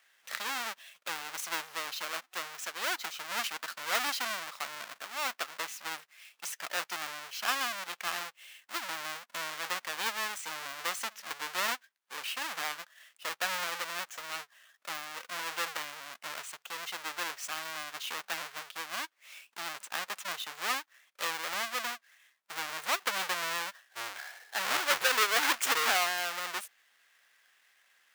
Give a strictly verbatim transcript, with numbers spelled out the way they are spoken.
התחיל סביב שאלות מוסריות של שימוש בטכנולוגיה שלנו לכל מיני מטרות, הרבה סביב עסקאות עם הממשל האמריקאי, והנה רבקה ריברס היא מהנדסת בגוגל לשעבר, שהייתה מאוד מאוד עצומה נגד העסקים שגוגל עושה עם רשויות ההגירה. היא מצאה את עצמה שבוע ללא עבודה, ונבוא תמיד אומר, אני רוצה לראות את המהנדס